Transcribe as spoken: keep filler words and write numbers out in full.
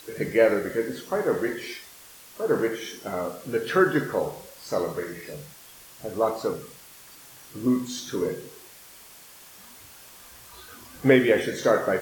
together because it's quite a rich, quite a rich uh, liturgical celebration. It has lots of roots to it. Maybe I should start by